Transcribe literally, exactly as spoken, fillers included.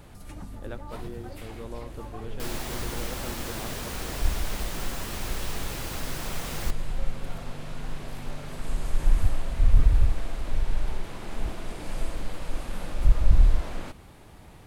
علاج طبيعي، صيدلة، طب بشري، كل ده دخل في جامعة القاهرة.